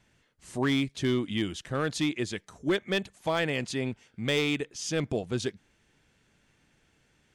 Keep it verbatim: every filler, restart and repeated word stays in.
free to use. Currency is equipment financing made simple. Visit